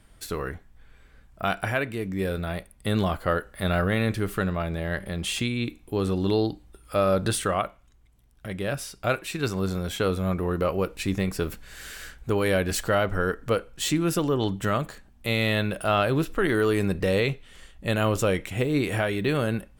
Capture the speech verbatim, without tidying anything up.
story. I, I had a gig the other night in Lockhart, and I ran into a friend of mine there, and she was a little uh, distraught, I guess. I, she doesn't listen to the shows, and I don't have to worry about what she thinks of the way I describe her, but she was a little drunk, and uh, it was pretty early in the day, and I was like, hey, how you doing?